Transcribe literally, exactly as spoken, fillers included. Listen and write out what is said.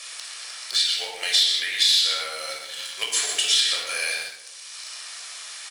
This is what Mason Lees uh, look forward to see up there.